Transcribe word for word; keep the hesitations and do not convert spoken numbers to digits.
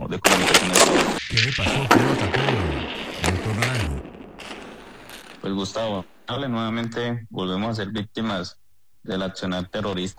de comunicación. ¿Qué pasó? ¿Qué lo atacó, doctor Naranjo? Pues Gustavo, nuevamente volvemos a ser víctimas del accionar terrorista.